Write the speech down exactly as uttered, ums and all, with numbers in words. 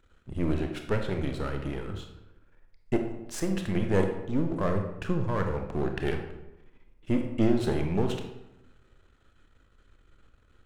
he was expressing these ideas, it seems to me that you are too hard on poor Tip. He is a most